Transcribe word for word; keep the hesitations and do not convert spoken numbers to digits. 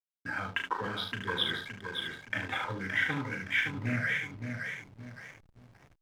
how to cross the desert, the desert, and how their children shall marry, marry, marry.